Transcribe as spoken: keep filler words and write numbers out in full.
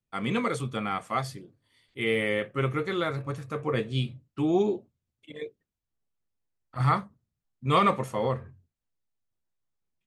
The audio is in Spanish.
A mí no me resulta nada fácil. Eh, pero creo que la respuesta está por allí. Tú... eh, Ajá. No, no, por favor.